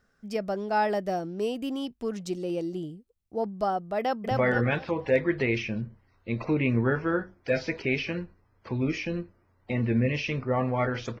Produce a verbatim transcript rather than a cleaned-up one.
ಮಧ್ಯ ಬಂಗಾಳದ ಮೇದಿನಿಪುರ್ ಜಿಲ್ಲೆಯಲ್ಲಿ ಒಬ್ಬ ಬಡ environmental degradation, including river desiccation, pollution, and diminishing groundwater supply.